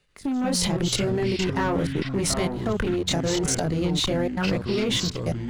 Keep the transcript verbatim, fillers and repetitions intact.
I'm most happy to remember the hours we spent helping each other in study and sharing our recreation together.